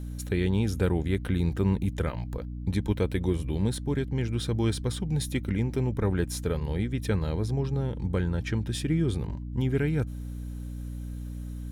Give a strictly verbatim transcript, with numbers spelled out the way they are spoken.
состоянии здоровья Клинтон и Трампа. Депутаты Госдумы спорят между собой о способности Клинтон управлять страной, ведь она, возможно, больна чем-то серьезным. Невероятно.